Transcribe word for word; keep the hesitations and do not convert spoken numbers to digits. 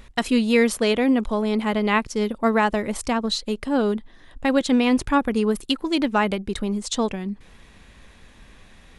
A few years later, Napoleon had enacted, or rather established, a code by which a man's property was equally divided between his children.